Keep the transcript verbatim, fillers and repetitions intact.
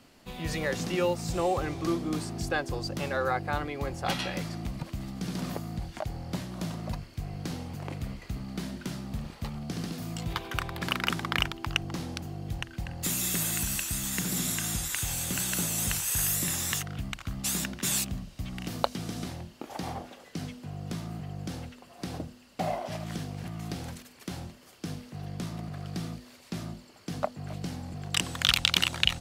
using our steel, snow, and Blue Goose stencils and our Rockonomy windsock bags.